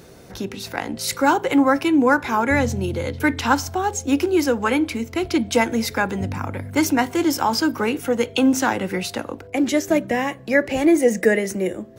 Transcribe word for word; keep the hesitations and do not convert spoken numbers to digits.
keeper's friend. Scrub and work in more powder as needed. For tough spots, you can use a wooden toothpick to gently scrub in the powder. This method is also great for the inside of your stove. And just like that, your pan is as good as new.